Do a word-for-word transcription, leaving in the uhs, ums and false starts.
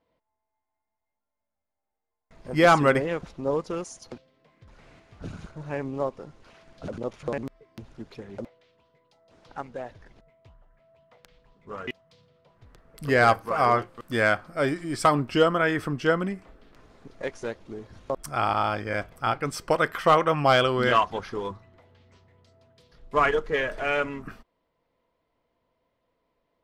As yeah, I'm ready. You may have noticed, I'm not. A, I'm not from U K. I'm back. Right. Yeah. Okay, right. Uh, yeah. Uh, you sound German. Are you from Germany? Exactly. Ah, yeah. I can spot a crowd a mile away. Yeah, for sure. Right. Okay. Um.